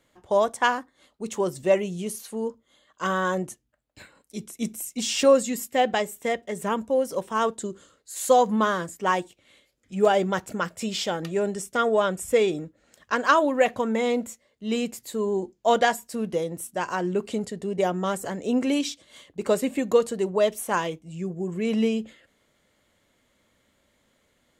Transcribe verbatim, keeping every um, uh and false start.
Porter, which was very useful, and it, it, it shows you step-by-step examples of how to solve maths like you are a mathematician. You understand what I'm saying? And I would recommend Lead to other students that are looking to do their maths and English, because if you go to the website, you will really